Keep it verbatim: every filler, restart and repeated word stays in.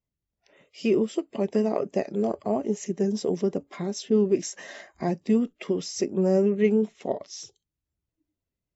He also pointed out that not all incidents over the past few weeks are due to signalling faults.